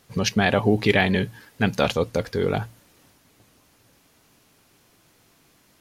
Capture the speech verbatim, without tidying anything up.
Most már a Hókirálynő nem tartottak tőle.